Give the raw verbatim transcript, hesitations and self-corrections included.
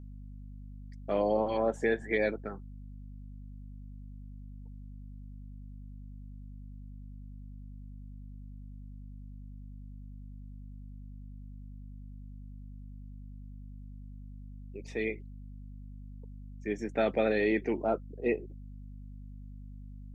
Oh, sí es cierto. Sí, sí, sí estaba padre. Y tú, ah, eh,